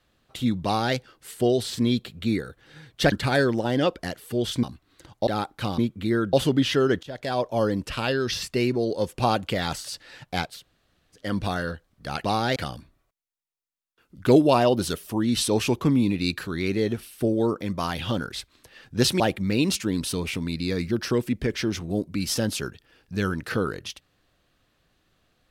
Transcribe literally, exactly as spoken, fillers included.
You buy Full Sneak Gear. Check entire lineup at full sneak dot com. Sneak Gear. Also be sure to check out our entire stable of podcasts at empire dot com. Go Wild is a free social community created for and by hunters. This means, like mainstream social media, your trophy pictures won't be censored. They're encouraged.